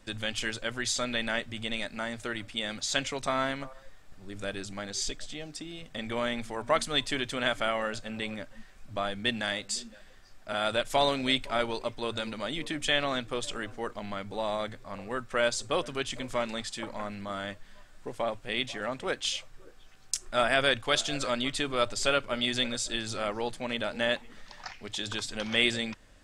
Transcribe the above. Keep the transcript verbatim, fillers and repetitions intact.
adventures every Sunday night beginning at nine thirty p m Central Time. I believe that is minus six G M T, and going for approximately two to two and a half hours, ending by midnight. Uh, that following week, I will upload them to my YouTube channel and post a report on my blog on WordPress, both of which you can find links to on my profile page here on Twitch. Uh, I have had questions on YouTube about the setup I'm using. This is uh, roll twenty dot net, which is just an amazing